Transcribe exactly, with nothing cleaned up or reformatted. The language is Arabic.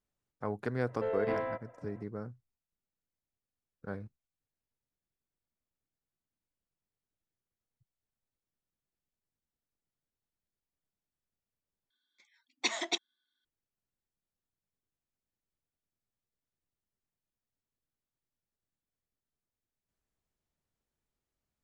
او كيمياء تطبيقية، الحاجات زي دي بقى. ايوه.